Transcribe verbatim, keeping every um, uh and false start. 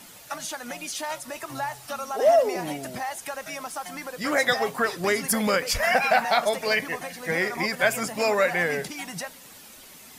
I'm just trying to make these tracks, make them last. Got a lot ahead of me. I hate the past. Gotta be a massage to me, but you hang up with Crip way too much. I don't blame you. That's his flow right there.